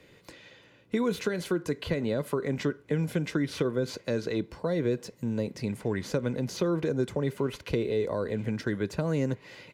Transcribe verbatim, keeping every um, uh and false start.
He was transferred to Kenya for infantry service as a private in nineteen forty-seven and served in the twenty-first K A R Infantry Battalion